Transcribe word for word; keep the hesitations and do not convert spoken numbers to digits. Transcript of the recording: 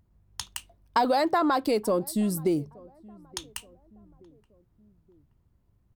I go enter market on Tuesday.